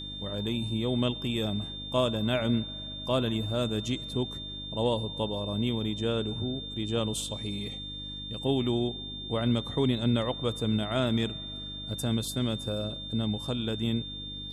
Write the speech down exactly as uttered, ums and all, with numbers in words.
وعليه يوم القيامة؟ قال نعم. قال لهذا جئتك. رواه الطبراني ورجاله رجال الصحيح. يقول وعن مكحول أن عقبة بن عامر أتى مسلمة بن مخلد